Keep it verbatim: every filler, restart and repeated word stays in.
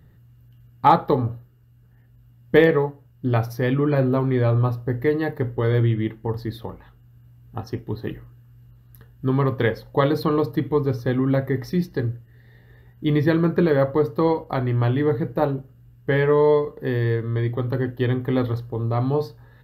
átomo, pero la célula es la unidad más pequeña que puede vivir por sí sola. Así puse yo. Número tres. ¿Cuáles son los tipos de célula que existen? Inicialmente le había puesto animal y vegetal, pero eh, me di cuenta que quieren que les respondamos